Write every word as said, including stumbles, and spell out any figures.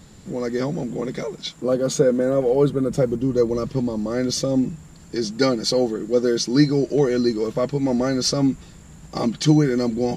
When I get home, I'm going to college. Like I said, man, I've always been the type of dude that when I put my mind to something, it's done. It's over. Whether it's legal or illegal. If I put my mind to something, I'm to it and I'm going